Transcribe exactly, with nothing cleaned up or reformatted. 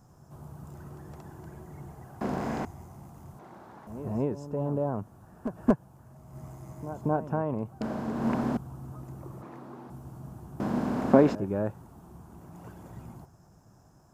I need to stand down. It's not tiny. Feisty guy.